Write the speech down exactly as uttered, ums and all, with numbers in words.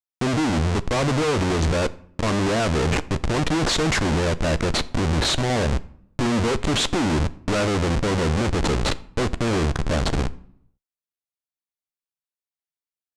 Indeed, the probability is that, on the average, the twentieth century mail packets will be small, being built for speed rather than for magnificence or carrying capacity.